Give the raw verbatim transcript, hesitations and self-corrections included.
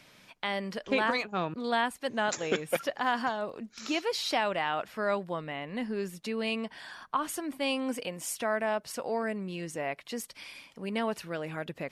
And Kate, last, bring it home. Last but not least, uh, give a shout out for a woman who's doing awesome things in startups or in music. Just, we know it's really hard to pick